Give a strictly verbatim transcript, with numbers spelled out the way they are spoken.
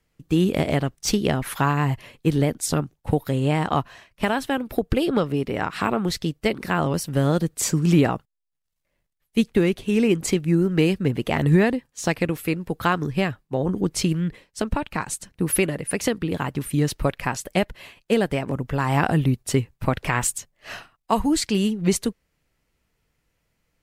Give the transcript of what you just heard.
det at adoptere fra et land som Korea, og kan der også være nogle problemer ved det, og har der måske i den grad også været det tidligere? Fik du ikke hele interviewet med, men vil gerne høre det, så kan du finde programmet her, Morgenrutinen, som podcast. Du finder det for eksempel i Radio fires podcast-app, eller der, hvor du plejer at lytte til podcast. Og husk lige, hvis du